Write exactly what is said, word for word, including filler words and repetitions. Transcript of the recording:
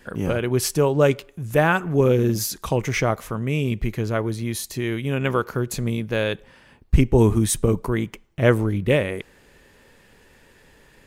Yeah. But it was still like, that was culture shock for me because I was used to, you know, it never occurred to me that people who spoke Greek every day